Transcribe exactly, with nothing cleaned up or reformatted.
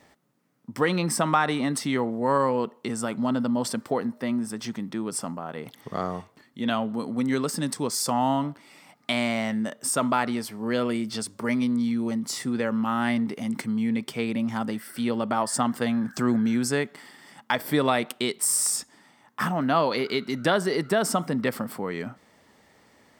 bringing somebody into your world is like one of the most important things that you can do with somebody. Wow. You know, w- when you're listening to a song and somebody is really just bringing you into their mind and communicating how they feel about something through music, I feel like it's, I don't know, it, it, it does it does something different for you.